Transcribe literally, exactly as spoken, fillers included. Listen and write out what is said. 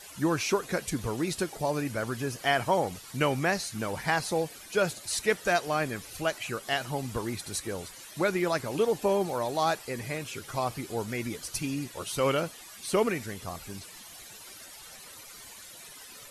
your shortcut to barista-quality beverages at home. No mess, no hassle. Just skip that line and flex your at-home barista skills. Whether you like a little foam or a lot, enhance your coffee, or maybe it's tea or soda. So many drink options.